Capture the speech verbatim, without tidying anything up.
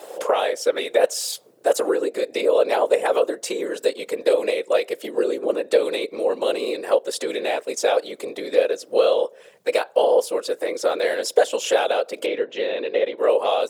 price. I mean, that's that's a really good deal. And now they have other tiers that you can donate. Like if you really want to donate more money and help the student athletes out, you can do that as well. They got all sorts of things on there. And a special shout out to Gator Gin and Eddie Rojas.